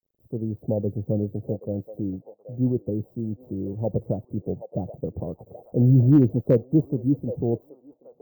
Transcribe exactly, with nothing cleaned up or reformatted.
for these small business owners and campgrounds to do what they see to help attract people back to their park, and use you as just a distribution tool